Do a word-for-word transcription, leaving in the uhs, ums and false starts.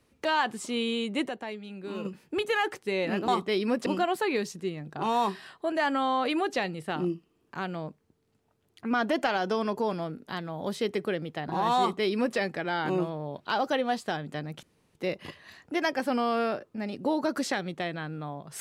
が私出たタイミング、うん、見てなくて、なんか他の作業しててんやんか。ほんであのいもちゃんにさ、うん、あのまあ出たらどうのこうのあの教えてくれみたいな話でいもちゃんからあの、うん、あ分かりましたみたいな来て、でなんかその何合格者みたいなの